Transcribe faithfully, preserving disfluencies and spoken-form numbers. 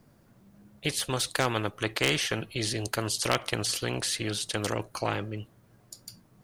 Its most common application is in constructing slings used in rock climbing.